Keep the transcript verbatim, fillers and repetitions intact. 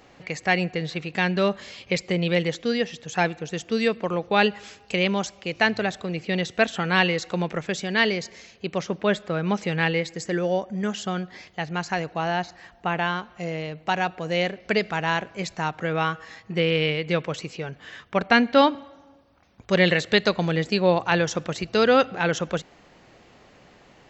que estar intensificando este nivel de estudios, estos hábitos de estudio, por lo cual creemos que tanto las condiciones personales como profesionales y, por supuesto, emocionales, desde luego, no son las más adecuadas para, eh, para poder preparar esta prueba de, de oposición. Por tanto, por el respeto, como les digo, a los opositores, a los opositores